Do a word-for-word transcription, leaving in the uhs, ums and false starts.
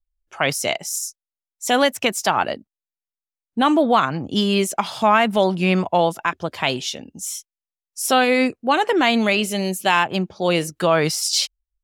process. So let's get started. Number one is a high volume of applications. So one of the main reasons that employers ghost